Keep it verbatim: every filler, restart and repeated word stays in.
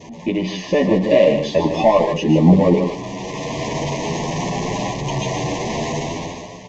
It is fed with eggs and porridge in the morning.